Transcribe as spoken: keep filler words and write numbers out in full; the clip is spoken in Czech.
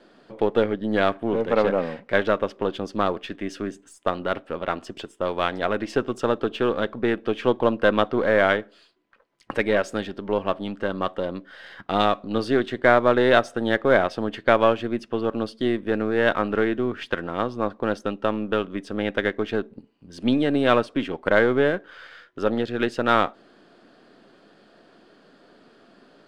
po té hodině a půl, takže pravda, no. Každá ta společnost má určitý svůj standard v rámci představování, ale když se to celé točilo, jakoby točilo kolem tématu A I, tak je jasné, že to bylo hlavním tématem a mnozí očekávali, a stejně jako já jsem očekával, že víc pozornosti věnuje Androidu čtrnáct, nakonec ten tam byl víceméně tak jakože zmíněný, ale spíš okrajově, zaměřili se na